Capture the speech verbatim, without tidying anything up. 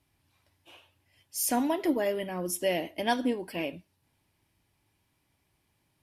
Some went away when I was there, and other people came.